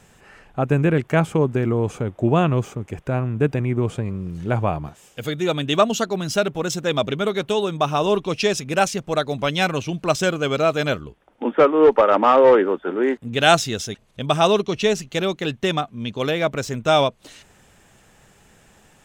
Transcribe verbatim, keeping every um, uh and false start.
atender el caso de los cubanos que están detenidos en las Bahamas. Efectivamente, y vamos a comenzar por ese tema. Primero que todo, embajador Cochés, gracias por acompañarnos, un placer de verdad tenerlo. Un saludo para Amado y José Luis. Gracias. Embajador Cochés, creo que el tema, mi colega presentaba,